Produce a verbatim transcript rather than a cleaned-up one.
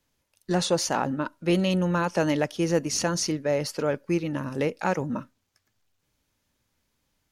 La sua salma venne inumata nella chiesa di San Silvestro al Quirinale a Roma.